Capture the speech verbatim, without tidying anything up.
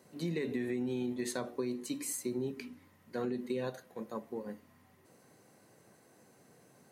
Dit les devenirs de sa poétique scénique dans le théâtre contemporain.